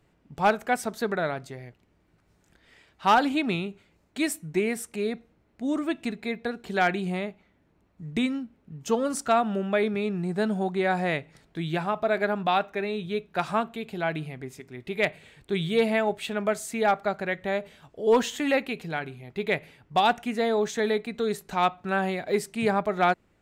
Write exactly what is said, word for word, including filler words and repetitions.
भारत का सबसे बड़ा राज्य है। हाल ही में किस देश के पूर्व क्रिकेटर खिलाड़ी हैं डिन जोन्स का मुंबई में निधन हो गया है? तो यहां पर अगर हम बात करें ये कहां के खिलाड़ी हैं बेसिकली, ठीक है, तो ये है ऑप्शन नंबर सी आपका करेक्ट है, ऑस्ट्रेलिया के खिलाड़ी हैं, ठीक है। बात की जाए ऑस्ट्रेलिया की तो स्थापना है इसकी, यहां पर